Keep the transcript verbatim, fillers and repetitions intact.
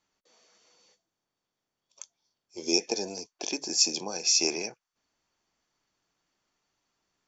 ветреный тридцать седьмая серия